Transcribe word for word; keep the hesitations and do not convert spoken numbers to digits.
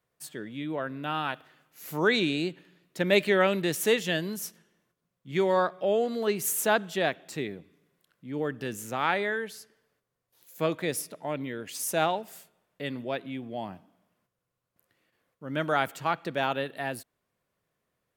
master. You are not free to make your own decisions. You're only subject to your desires focused on yourself and what you want. Remember, I've talked about it as